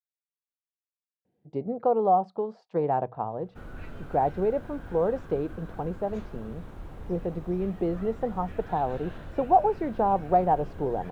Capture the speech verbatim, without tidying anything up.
Didn't go to law school straight out of college. He graduated from Florida State in twenty seventeen with a degree in business and hospitality. So what was your job right out of school, Emma?